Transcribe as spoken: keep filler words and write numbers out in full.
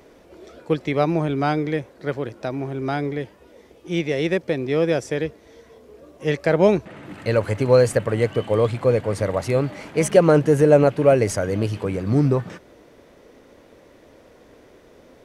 Cultivamos el mangle, reforestamos el mangle y de ahí dependió de hacer el carbón. El objetivo de este proyecto ecológico de conservación es que amantes de la naturaleza de México y el mundo